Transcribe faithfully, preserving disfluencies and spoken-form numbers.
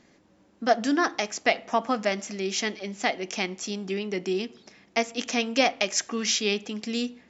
but do not expect proper ventilation inside the canteen during the day as it can get excruciatingly